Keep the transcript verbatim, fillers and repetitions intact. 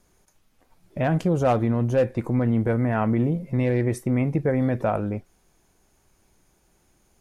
È anche usato in oggetti come gli impermeabili e nei rivestimenti per i metalli.